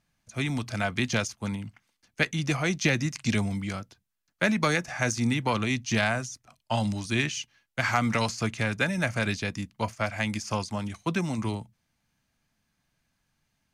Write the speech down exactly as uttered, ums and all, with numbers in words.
های متنوع جذب کنیم و ایده های جدید گیرمون بیاد. ولی باید هزینه بالای جذب، آموزش و همراستا کردن نفر جدید با فرهنگ سازمانی خودمون رو